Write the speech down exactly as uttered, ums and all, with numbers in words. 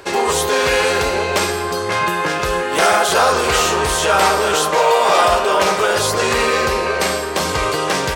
Пустив, я залишуся лиш спогадом весни.